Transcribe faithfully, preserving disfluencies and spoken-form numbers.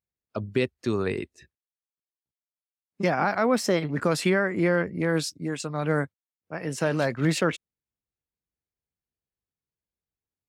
a bit too late. Yeah, I, I was saying, because here, here, here's, here's another uh, inside like research.